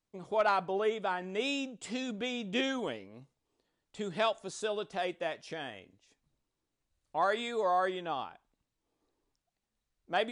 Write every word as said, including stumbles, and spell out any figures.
and what I believe I need to be doing to help facilitate that change. Are you or are you not? Maybe